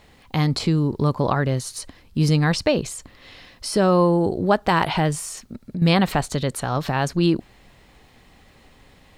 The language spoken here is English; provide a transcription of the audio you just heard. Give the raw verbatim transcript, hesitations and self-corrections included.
and to local artists using our space. So what that has manifested itself as, we